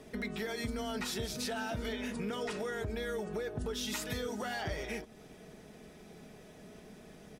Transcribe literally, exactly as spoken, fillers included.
Baby girl, you know I'm just jiving. Nowhere near a whip, but she still riding.